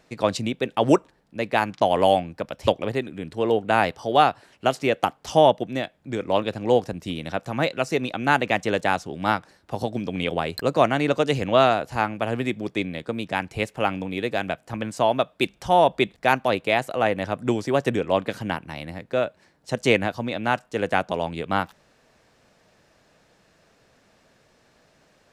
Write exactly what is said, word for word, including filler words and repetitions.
อุปกรณ์ชิ้นนี้เป็นอาวุธในการต่อรองกับประเทศตกและประเทศอื่นๆทั่วโลกได้เพราะว่ารัสเซียตัดท่อปุ๊บเนี่ยเดือดร้อนกันทั้งโลกทันทีนะครับทำให้รัสเซียมีอำนาจในการเจรจาสูงมากเพราะเขาคุมตรงนี้เอาไว้แล้วก่อนหน้านี้เราก็จะเห็นว่าทางประธานาธิบดีปูตินเนี่ยก็มีการเทสพลังตรงนี้ด้วยการแบบทำเป็นซ้อมแบบปิดท่อปิดการปล่อยแก๊สอะไรนะครับดูซิว่าจะเดือดร้อนกันขนาดไหนนะฮะก็ชัดเจนนะเขามีอำนาจเจรจาต่อรองเยอะมาก